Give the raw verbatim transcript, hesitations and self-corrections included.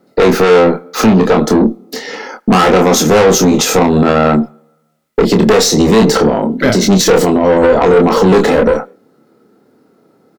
even vriendelijk aan toe. Maar dat was wel zoiets van, uh, weet je, de beste die wint gewoon. Ja. Het is niet zo van, oh, alleen maar geluk hebben.